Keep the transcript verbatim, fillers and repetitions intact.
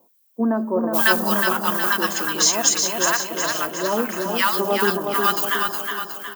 Una corba forma una definició similar a la radial que va donar.